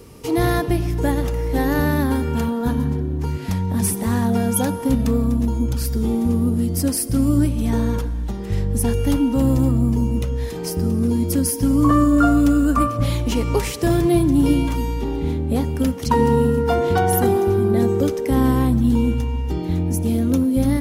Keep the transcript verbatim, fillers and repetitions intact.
Jiná bych pak chápala a stála za tebou. Stůj, co stůj, já za tebou. Stůj, co stůj, že už to není jako dřív. Se na potkání sděluje